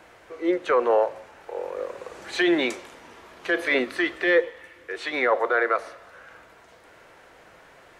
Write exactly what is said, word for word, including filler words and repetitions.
委員長の不信任決議について審議が行われます。